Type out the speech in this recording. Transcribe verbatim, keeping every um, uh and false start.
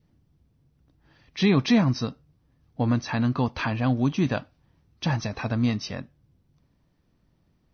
只有这样子，我们才能够坦然无惧的站在他的面前。